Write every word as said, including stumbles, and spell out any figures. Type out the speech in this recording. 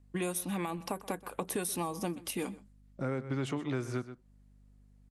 Biliyorsun hemen tak tak atıyorsun ağzına bitiyor. Evet, bir de çok lezzetli.